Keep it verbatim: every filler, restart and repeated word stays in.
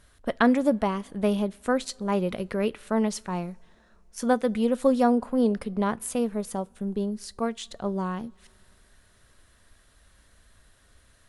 But under the bath they had first lighted a great furnace fire, so that the beautiful young queen could not save herself from being scorched alive.